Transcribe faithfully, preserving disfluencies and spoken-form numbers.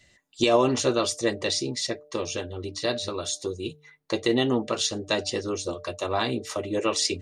Hi ha onze dels trenta-cinc sectors analitzats a l'estudi que tenen un percentatge d'ús del català inferior al cinc per cent.